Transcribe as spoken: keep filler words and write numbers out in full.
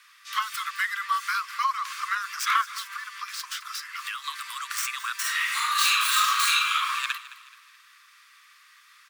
Pods are bigger than my belly. Moto, America's hottest free-to-play social casino. Download the Moto Casino app today.